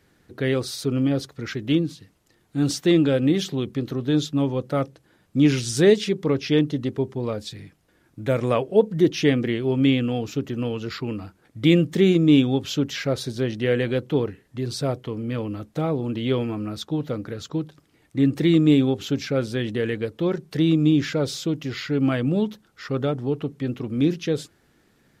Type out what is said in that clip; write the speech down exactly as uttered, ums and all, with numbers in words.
ca el să se numească președinte, în stânga Nislui, pentru dânsul nu a votat nici zece la sută de populație. Dar la opt decembrie o mie nouă sute nouăzeci și unu, din trei mii opt sute șaizeci de alegători din satul meu natal, unde eu m-am născut, am crescut, din trei mii opt sute șaizeci de alegători, trei mii șase sute și mai mult și-au dat votul pentru Mircea.